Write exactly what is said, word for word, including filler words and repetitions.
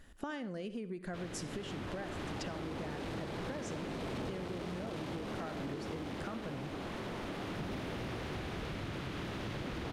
Finally, he recovered sufficient breath to tell me that, at present, there were no wood carpenters in the company.